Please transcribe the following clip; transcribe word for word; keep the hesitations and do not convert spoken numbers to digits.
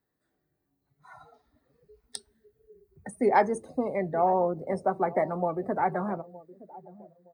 See, I just can't indulge in stuff like that no more because I don't have a